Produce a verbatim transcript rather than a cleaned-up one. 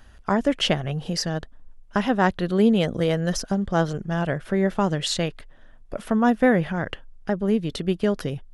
"Arthur Channing," he said, "I have acted leniently in this unpleasant matter for your father's sake, but from my very heart I believe you to be guilty.